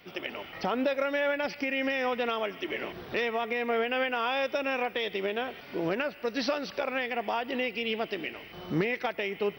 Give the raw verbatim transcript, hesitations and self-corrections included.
තිබෙනවා. ඡන්ද ක්‍රමය වෙනස් කිරීමේ යෝජනාවල් තිබෙනවා. ඒ වගේම වෙන වෙන ආයතන රටේ තිබෙන වෙනස් ප්‍රතිසංස්කරණයකට භාජනය කිරීම තිබෙනවා. මේ කටයුතු